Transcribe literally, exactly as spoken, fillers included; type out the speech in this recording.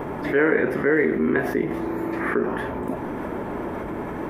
It's very, it's a very messy fruit.